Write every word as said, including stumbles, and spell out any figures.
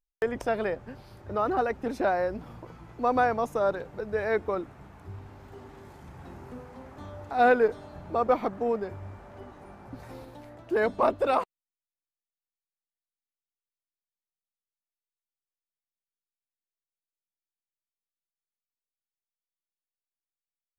لك شغله انه انا هلا كثير جعان وما معي مصاري، بدي اكل. اهلي ما بحبوني. كليوباترا